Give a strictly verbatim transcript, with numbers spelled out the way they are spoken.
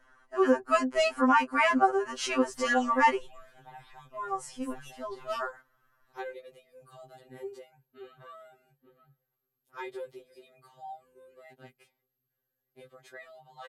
It was a good thing for my grandmother that she was dead already, or else he would have killed her. I don't even think you can call that an ending. Mm-hmm. I don't think you can even call Moonlight, like, a portrayal of a